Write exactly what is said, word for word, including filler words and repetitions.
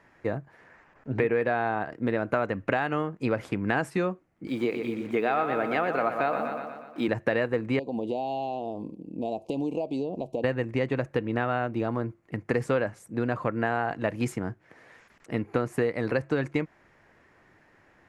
¿ya? Uh-huh. Pero era, me levantaba temprano, iba al gimnasio, y, y llegaba, me bañaba y trabajaba, y las tareas del día, como ya me adapté muy rápido, las tareas del día yo las terminaba, digamos, en, en tres horas de una jornada larguísima. Entonces, el resto del tiempo